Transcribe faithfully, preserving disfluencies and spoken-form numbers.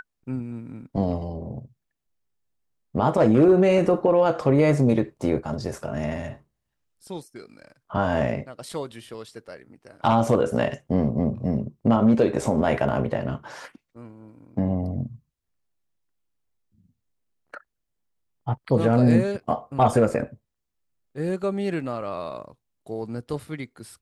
うんうんうん。まあ、あとは有名どころはとりあえず見るっていう感じですかね。そうっすよね。はい。なんか賞受賞してたりみたいな。ああ、そうですね。うんうんうん。まあ、見といて損ないかな、みたいな。うん。うん。あと、ジなんか、ャンル、えあ、あ、すいまうん。せん。映画見るなら、こう、ネットフリックス